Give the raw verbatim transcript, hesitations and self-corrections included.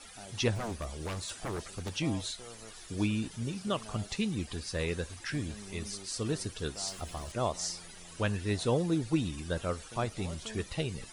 Jehovah once fought for the Jews, we need not continue to say that the truth is solicitous about us, when it is only we that are fighting to attain it.